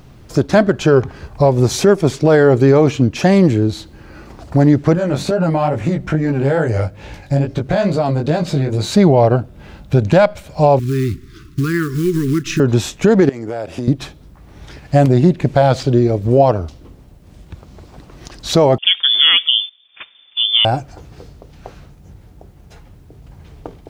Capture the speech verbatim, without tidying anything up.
The temperature of the surface layer of the ocean changes when you put in a certain amount of heat per unit area, and it depends on the density of the seawater, the depth of the layer over which you're distributing that heat, and the heat capacity of water. So that